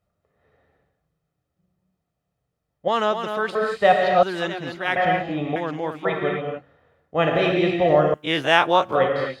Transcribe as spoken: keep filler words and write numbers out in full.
One of One the first, first steps, other than contractions being more and more frequent when a baby is born, is that what breaks.